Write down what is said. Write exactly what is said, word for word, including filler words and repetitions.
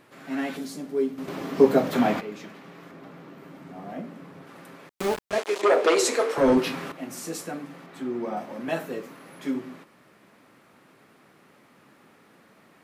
and I can simply hook up to my patient. All right? So that gives you a basic approach and system to, uh, or method to